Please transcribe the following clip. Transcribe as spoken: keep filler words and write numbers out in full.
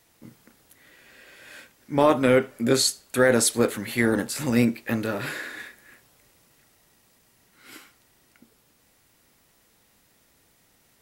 Mod note, this thread has split from here and it's a link, and uh,